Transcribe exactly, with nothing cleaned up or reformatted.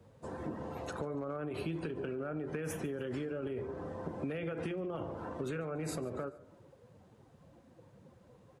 tako imenovani hitri preliminarni testi reagirali negativno oziroma niso nakazali